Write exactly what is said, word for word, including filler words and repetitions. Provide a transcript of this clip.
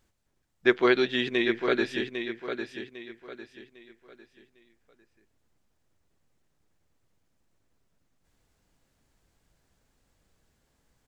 Depois do Disney depois do Disney falecer. Disney falecer. Disney falecer. Disney falecer.